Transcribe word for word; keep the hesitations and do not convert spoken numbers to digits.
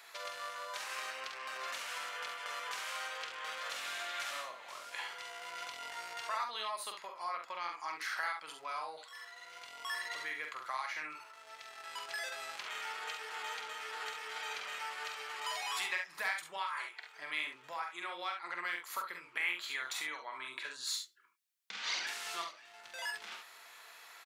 Probably also put, ought to put on, on trap as well. Would be a good precaution. See, that, that's why. I mean, but you know what? I'm gonna make a frickin' bank here too. I mean, cause no,